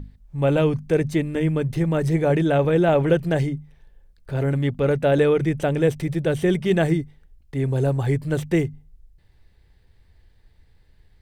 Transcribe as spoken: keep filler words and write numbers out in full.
मला उत्तर चेन्नईमध्ये माझी गाडी लावायला आवडत नाही, कारण मी परत आल्यावर ती चांगल्या स्थितीत असेल की नाही ते मला माहीत नसते.